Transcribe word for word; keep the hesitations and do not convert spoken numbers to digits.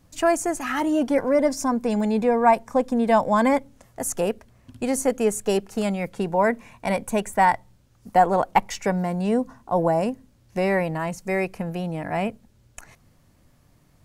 Choices, how do you get rid of something when you do a right click and you don't want it? Escape. You just hit the escape key on your keyboard and it takes that, that little extra menu away. Very nice, very convenient, right?